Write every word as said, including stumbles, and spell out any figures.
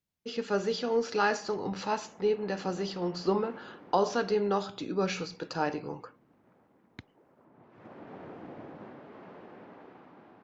Die betriebliche Versicherungsleistung umfasst neben der Versicherungssumme außerdem noch die Überschussbeteiligung.